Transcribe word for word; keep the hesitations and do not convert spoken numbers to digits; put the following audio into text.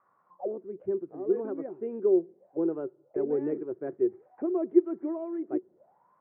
all three campuses. Hallelujah. We don't have a single one of us that were negative affected. Come on, give the glory to